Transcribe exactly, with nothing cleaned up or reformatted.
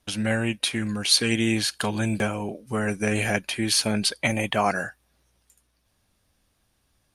was married to Mercedes Galindo, where they had two sons and a daughter.